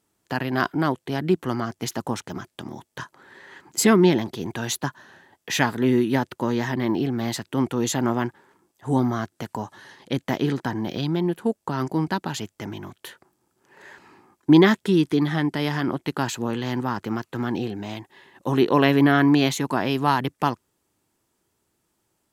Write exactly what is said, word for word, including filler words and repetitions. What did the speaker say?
tarina nauttia diplomaattista koskemattomuutta. Se on mielenkiintoista, Charlie jatkoi ja hänen ilmeensä tuntui sanovan, huomaatteko, että iltanne ei mennyt hukkaan, kun tapasitte minut. Minä kiitin häntä ja hän otti kasvoilleen vaatimattoman ilmeen. Oli olevinaan mies, joka ei vaadi palkkaa.